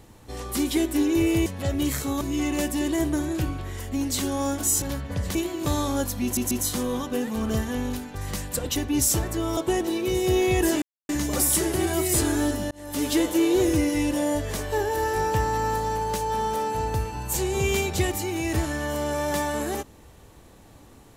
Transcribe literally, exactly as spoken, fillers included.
دیگه دیگه نمیخوام بیر دل من اینجا اصلا یاد بیدی تو بمونه تا که بی صدا بمیره واسه رفتن دیگه دیره دیگه دیره